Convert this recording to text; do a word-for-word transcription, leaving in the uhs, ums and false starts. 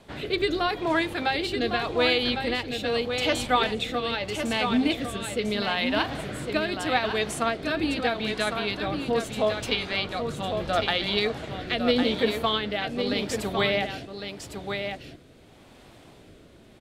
If you'd like more information about where you can actually test ride and try this magnificent simulator, go to our website w w w dot horse talk t v dot com dot a u and then you can find out the links to where